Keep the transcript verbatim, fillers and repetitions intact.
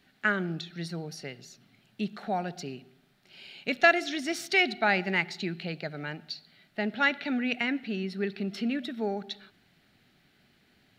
and resources, equality. If that is resisted by the next U K government, then Plaid Cymru M Ps will continue to vote